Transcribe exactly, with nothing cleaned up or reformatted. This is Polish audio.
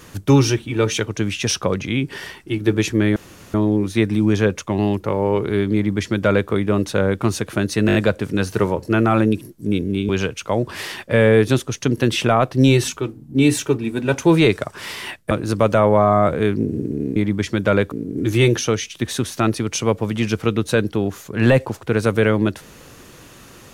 w dużych ilościach oczywiście szkodzi i gdybyśmy ją zjedli łyżeczką, to mielibyśmy daleko idące konsekwencje negatywne, zdrowotne, no ale nie, nie, nie łyżeczką. W związku z czym ten ślad nie jest, szkod, nie jest szkodliwy dla człowieka. Zbadała, mielibyśmy daleko większość tych substancji, bo trzeba powiedzieć, że producentów leków, które zawierają metforminę,